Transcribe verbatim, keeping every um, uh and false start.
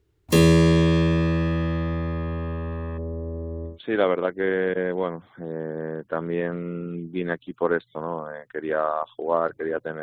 Sí, la verdad que, bueno, eh, también vine aquí por esto, ¿no? Eh, quería jugar, quería tener